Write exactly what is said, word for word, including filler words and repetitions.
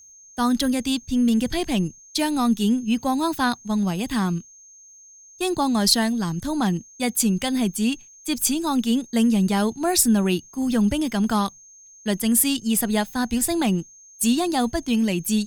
當中一啲片面嘅批評，將案件與國安法混為一談。英國外相藍韜文日前更係指，接此案件令人有 mercenary 僱傭兵嘅感覺。律政司二十日發表聲明，指因有不斷嚟自